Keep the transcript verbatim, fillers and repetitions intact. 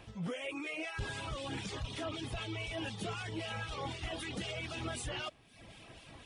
Bring me out, come and find me in the dark now, every day by myself.